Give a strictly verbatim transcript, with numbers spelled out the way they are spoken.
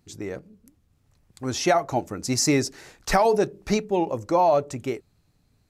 there. It was Shout Conference. He says, tell the people of God to get